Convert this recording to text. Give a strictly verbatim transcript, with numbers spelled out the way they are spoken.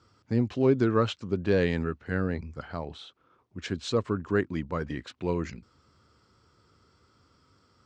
They employed the rest of the day in repairing the house, which had suffered greatly by the explosion.